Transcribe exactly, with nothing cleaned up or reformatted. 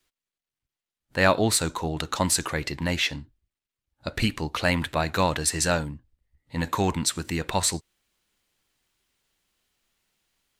They are also called a consecrated nation, a people claimed by God as his own, in accordance with the Apostle